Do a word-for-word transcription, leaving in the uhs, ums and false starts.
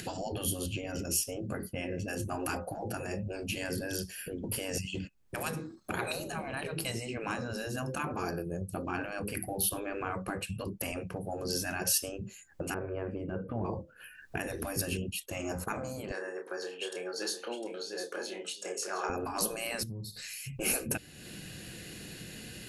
todos os dias assim, porque às vezes não dá conta, né? Um dia, às vezes, o que exige. Eu, pra mim, na verdade, o que exige mais, às vezes, é o trabalho, né? O trabalho é o que consome a maior parte do tempo, vamos dizer assim, da minha vida atual. Aí depois a gente tem a família, né? Depois a gente tem os estudos, depois a gente tem, sei lá, nós mesmos. Então,